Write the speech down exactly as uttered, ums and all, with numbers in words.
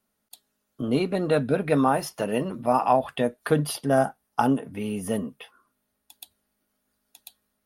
Neben der Bürgermeisterin war auch der Künstler anwesend.